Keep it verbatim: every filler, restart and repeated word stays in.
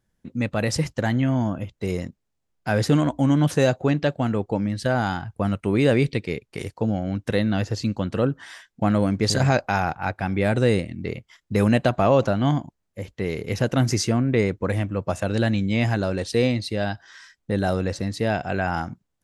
Me parece extraño, este, a veces uno, no- uno no se da cuenta cuando comienza, cuando tu vida, viste, que, que es como un tren a veces sin control, cuando empiezas Sí, a, a- a cambiar de, de, de una etapa a otra, ¿no? Este, esa transición de, por ejemplo, pasar de la niñez a la adolescencia, de la adolescencia a la,